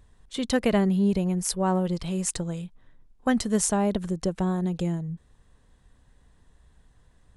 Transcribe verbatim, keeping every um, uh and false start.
She took it unheeding and swallowed it hastily, went to the side of the divan again.